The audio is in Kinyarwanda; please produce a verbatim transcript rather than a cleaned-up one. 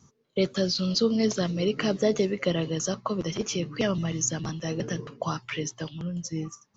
Leta Zunze Ubumwe za Amerika byagiye bigaragaza ko bidashyigikiye kwiyamamariza manda ya gatatu kwa Perezida Nkurunziza